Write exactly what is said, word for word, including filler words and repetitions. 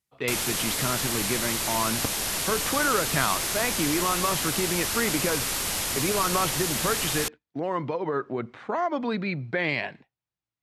updates that she's constantly giving on her Twitter account. Thank you, Elon Musk, for keeping it free, because if Elon Musk didn't purchase it, Lauren Boebert would probably be banned.